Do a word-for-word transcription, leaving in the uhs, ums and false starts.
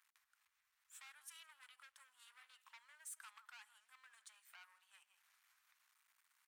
ފަރުޒީނު ހުރިގޮތުން ހީވަނީ ކޮންމެވެސް ކަމަކާ ހިތްހަމަ ނުޖެހިފައި ހުރިހެން